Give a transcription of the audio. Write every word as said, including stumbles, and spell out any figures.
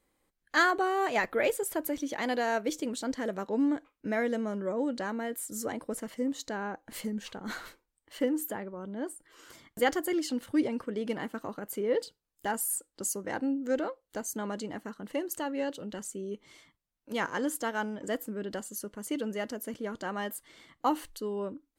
Aber ja, Grace ist tatsächlich einer der wichtigen Bestandteile, warum Marilyn Monroe damals so ein großer Filmstar, Filmstar, Filmstar geworden ist. Sie hat tatsächlich schon früh ihren Kolleginnen einfach auch erzählt, dass das so werden würde, dass Norma Jean einfach ein Filmstar wird und dass sie ja alles daran setzen würde, dass es so passiert. Und sie hat tatsächlich auch damals oft so